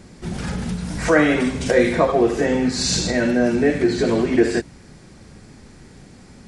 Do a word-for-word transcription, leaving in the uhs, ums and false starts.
frame a couple of things, and then Nick is going to lead us in.